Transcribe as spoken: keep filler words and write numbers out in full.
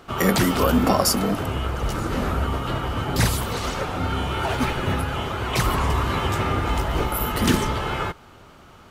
every button possible.